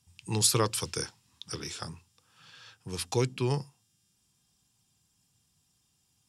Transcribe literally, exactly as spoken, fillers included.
Нусрат Фате Али Хан, в който